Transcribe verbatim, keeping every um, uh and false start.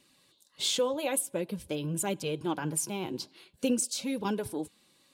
Surely I spoke of things I did not understand, things too wonderful